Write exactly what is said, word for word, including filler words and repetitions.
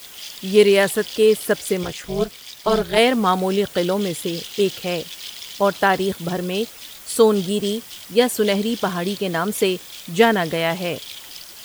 ये रियासत के सबसे मशहूर और गैर मामूली किलों में से एक है और तारीख़ भर में सोनगिरी या सुनहरी पहाड़ी के नाम से जाना गया है।